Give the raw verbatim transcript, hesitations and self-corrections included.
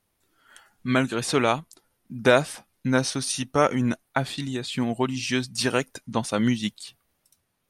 Malgré cela, Daft n'associe pas une affiliation religieuse directe dans sa musique.